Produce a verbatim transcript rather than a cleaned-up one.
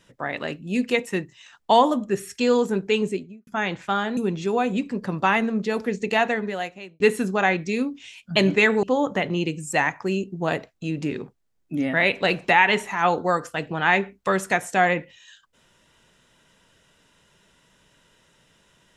right? Like you get to all of the skills and things that you find fun, you enjoy, you can combine them jokers together and be like, hey, this is what I do. Mm-hmm. And there will be people that need exactly what you do. Yeah. Right. Like that is how it works. Like when I first got started,